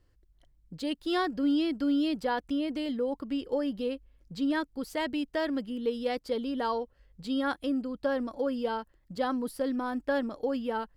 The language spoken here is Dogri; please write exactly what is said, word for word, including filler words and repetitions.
जेह्कियां दूइयें दूइयें जातियें दे लोक बी होई गे जि'यां कुसै बी धर्म गी लेइयै चली लाओ जि'यां हिंदू धर्म होई आ जां मुसलमान धर्म होई आ